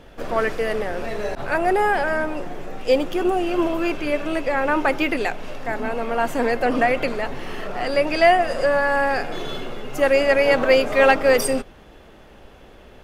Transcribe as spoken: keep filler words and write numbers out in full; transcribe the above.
Quality തന്നെയാണ്. അങ്ങനെ എനിക്കൊന്നും ഈ മൂവി തിയേറ്ററിൽ കാണാൻ പറ്റിയിട്ടില്ല, കാരണം നമ്മൾ ആ സമയത്ത് ഉണ്ടായിട്ടില്ല. അല്ലെങ്കിൽ ചെറിയ ചെറിയ ബ്രേക്കുകളൊക്കെ വെച്ച്